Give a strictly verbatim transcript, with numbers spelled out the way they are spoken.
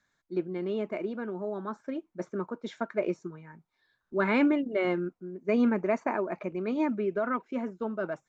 لبنانية تقريبا وهو مصري، بس ما كنتش فاكرة اسمه يعني. وعامل آم، زي مدرسة أو أكاديمية بيدرب فيها الزومبا بس.